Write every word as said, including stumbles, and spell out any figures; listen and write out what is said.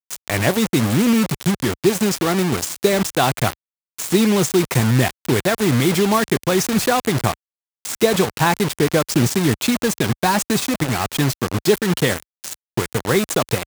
and everything you need to keep your business running with Stamps dot com. Seamlessly connect with every major marketplace and shopping cart. Schedule package pickups and see your cheapest and fastest shipping options from different carriers, with rates up to